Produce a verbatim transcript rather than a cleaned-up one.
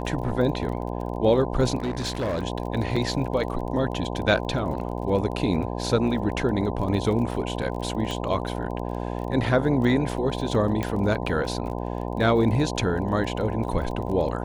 to prevent him, Waller presently dislodged and hastened by quick marches to that town, while the king, suddenly returning upon his own footsteps, reached Oxford, and having reinforced his army from that garrison, now in his turn marched out in quest of Waller.